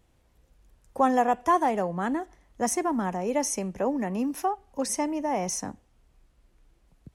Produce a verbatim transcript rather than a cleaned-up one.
Quan la raptada era humana, la seva mare era sempre una nimfa o semideessa.